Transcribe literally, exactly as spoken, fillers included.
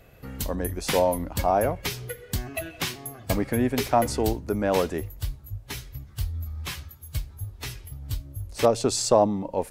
or make the song higher. And we can even cancel the melody. So that's just some of